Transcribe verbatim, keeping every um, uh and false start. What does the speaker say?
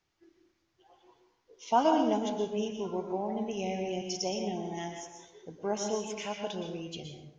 Following notable people were born in the area today known as the Brussels Capital Region.